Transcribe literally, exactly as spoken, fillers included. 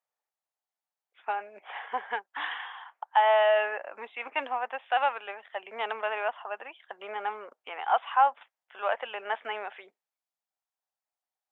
فن آآ مش يمكن هو ده السبب اللي بيخلّيني أنام بدري وأصحى بدري؟ خلّيني أنام يعني أصحى في الوقت اللي الناس نايمة فيه.